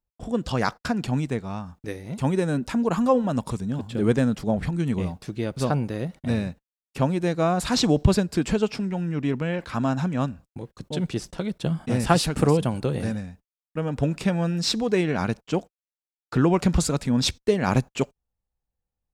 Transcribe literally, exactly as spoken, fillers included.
혹은 더 약한 경희대가 네. 경희대는 탐구를 한 과목만 넣거든요. 그렇죠. 근데 외대는 두 과목 평균이고요. 네, 두 개 합 사 대. 네. 네. 경희대가 사십오 퍼센트 최저 충족률을 감안하면 뭐 그쯤 어, 비슷하겠죠. 네, 사십 퍼센트 정도. 예. 네네. 그러면 본캠은 십오 대 일 아래쪽, 글로벌 캠퍼스 같은 경우는 십 대 일 아래쪽